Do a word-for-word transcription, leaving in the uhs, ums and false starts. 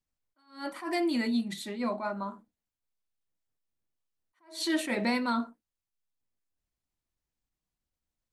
呃，它跟你的饮食有关吗？它是水杯吗？